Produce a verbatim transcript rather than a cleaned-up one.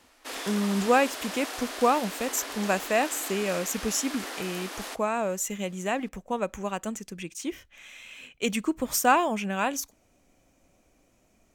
On doit expliquer pourquoi, en fait, ce qu'on va faire, c'est, heu, c'est possible et pourquoi, heu, c'est réalisable et pourquoi on va pouvoir atteindre cet objectif et du coup, pour ça, en général, ce